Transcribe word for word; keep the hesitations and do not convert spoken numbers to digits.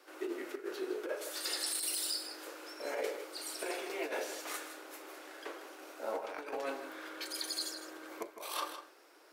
that your triggers are the best. Alright, back in here then. Oh, another one.